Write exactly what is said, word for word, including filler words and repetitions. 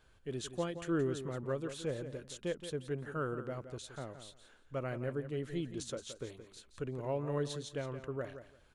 It is quite true, as my brother said, that steps have been heard about this house, but I never gave heed to such things, putting all noises down to rat.